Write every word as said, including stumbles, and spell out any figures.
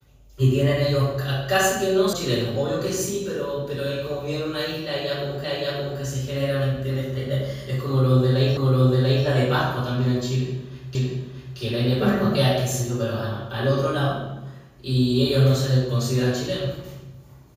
Y tienen ellos ca casi que no chilenos, obvio que sí, pero pero ahí como viven en una isla, allá como que allá como que se genera, ¿me entiendes? Esta idea, es como lo de la isla como lo de la isla de Pascua también en Chile, que que la isla de Pascua queda, qué sé yo, pero a al otro lado, y ellos no se consideran chilenos.